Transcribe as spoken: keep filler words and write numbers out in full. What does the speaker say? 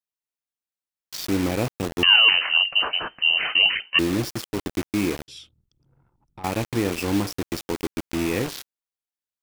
Σήμερα θα δούμε στις φωτοτυπίες. Άρα χρειαζόμαστε τις φωτοτυπίες